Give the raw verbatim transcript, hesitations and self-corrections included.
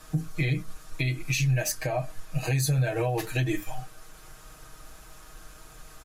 et et Gymnasqa résonnent alors au gré des vents.